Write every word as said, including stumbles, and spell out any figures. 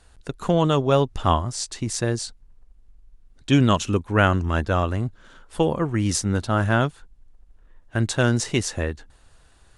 The corner well passed, he says. Do not look round, my darling, for a reason that I have, and turns his head.